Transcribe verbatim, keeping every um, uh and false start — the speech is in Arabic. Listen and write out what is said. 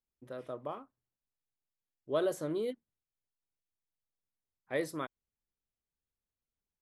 تلاتة أربعة. ولا سمير هيسمع.